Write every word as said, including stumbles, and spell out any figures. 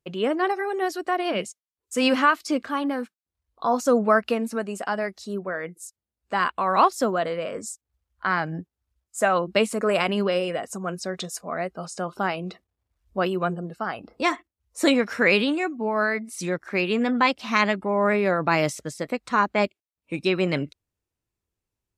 idea. Not everyone knows what that is. So you have to kind of also work in some of these other keywords that are also what it is. Um, so basically any way that someone searches for it, they'll still find what you want them to find. Yeah. So you're creating your boards, you're creating them by category or by a specific topic. You're giving them